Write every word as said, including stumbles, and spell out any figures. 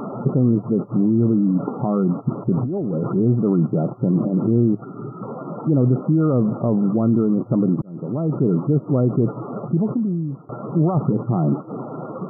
the things that's really hard to deal with is the rejection and is, you know, the fear of, of wondering if somebody's going to like it or dislike it. People can be rough at times.